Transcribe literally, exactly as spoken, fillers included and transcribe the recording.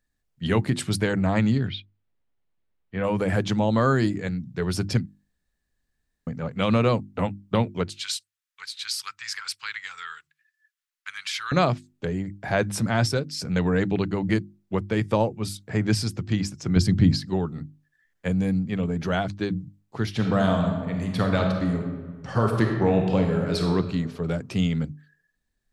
Jokic was there nine years. You know, they had Jamal Murray, and there was a Tim. They're like, no, no, no, don't, don't. Let's just, let's just let these guys play together. And then, sure enough, they had some assets, and they were able to go get what they thought was, hey, this is the piece that's a missing piece, Gordon. And then, you know, they drafted Christian Brown, and he turned out to be a perfect role player as a rookie for that team. And